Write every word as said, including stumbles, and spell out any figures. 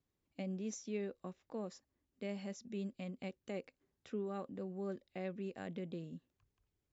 and this year of course there has been an attack throughout the world every other day